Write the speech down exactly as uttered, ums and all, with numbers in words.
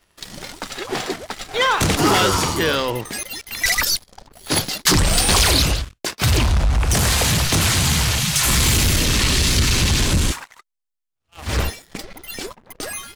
Yeah! Buzzkill.